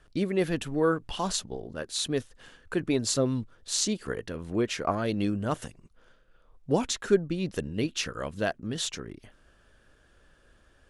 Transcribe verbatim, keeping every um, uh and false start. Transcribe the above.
even if it were possible that Smith could be in some secret of which I knew nothing. What could be the nature of that mystery?